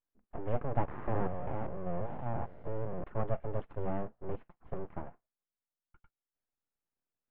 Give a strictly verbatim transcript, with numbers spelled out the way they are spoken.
Neben der Feuerwehr wurde industriell nicht sinnvoll.